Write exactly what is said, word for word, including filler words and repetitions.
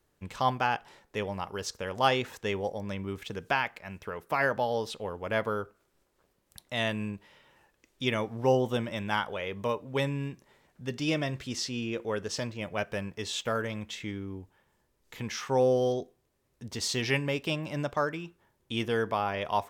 in combat. They will not risk their life. They will only move to the back and throw fireballs or whatever, and, you know, roll them in that way. But when the D M N P C or the sentient weapon is starting to control decision making in the party, either by off